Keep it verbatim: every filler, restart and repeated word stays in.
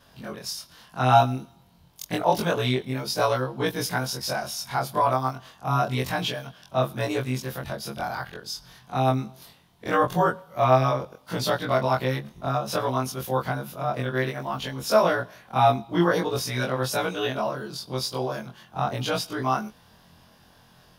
notice. Um, And ultimately, you know, Stellar, with this kind of success, has brought on uh, the attention of many of these different types of bad actors. Um, in a report uh, constructed by Blockade uh, several months before kind of uh, integrating and launching with Stellar, um, we were able to see that over seven million dollars was stolen uh, in just three months.